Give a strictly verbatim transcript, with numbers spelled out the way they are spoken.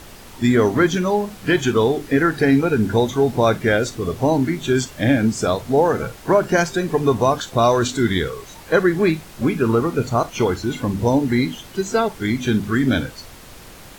the original digital entertainment and cultural podcast for the Palm Beaches and South Florida. Broadcasting from the Vox Power Studios. Every week, we deliver the top choices from Palm Beach to South Beach in three minutes.